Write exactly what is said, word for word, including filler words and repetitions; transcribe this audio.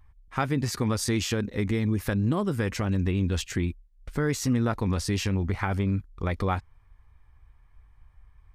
having this conversation again with another veteran in the industry. Very similar conversation we'll be having like last